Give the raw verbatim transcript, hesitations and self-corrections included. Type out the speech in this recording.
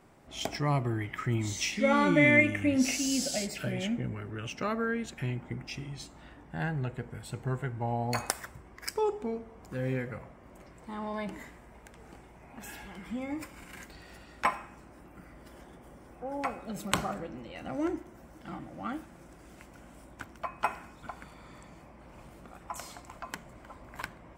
Strawberry cream cheese. Strawberry cream cheese ice cream. Ice cream with real strawberries and cream cheese. And look at this, a perfect ball. Boop, boop. There you go. Now we'll make this one here. Oh, this one's harder than the other one. I don't know why.